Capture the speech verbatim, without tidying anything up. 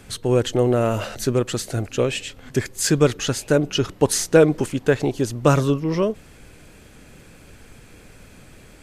społeczną na cyberprzestępczość. Tych cyberprzestępczych podstępów i technik jest bardzo dużo.